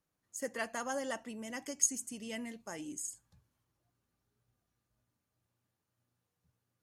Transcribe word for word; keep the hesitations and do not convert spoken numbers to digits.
Se trataba de la primera que existiría en el país.